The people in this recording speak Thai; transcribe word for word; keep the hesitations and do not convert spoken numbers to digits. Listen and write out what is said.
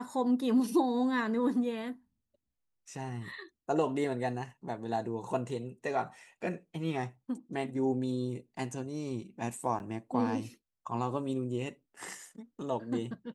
คมกี่โมงอ่ะนูนเยสใช่ตลกดีเหมือนกันนะแบบเวลาดูคอนเทนต์แต่ก่อนก็ไอ้นี่ไงแมนยูมีแอนโทนีแรดฟอร์ดแม็กควายอืมของเราก็มีนูนเยสตลกดี